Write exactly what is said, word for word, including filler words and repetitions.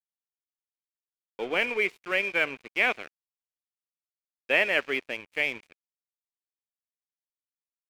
But when we string them together, then everything changes.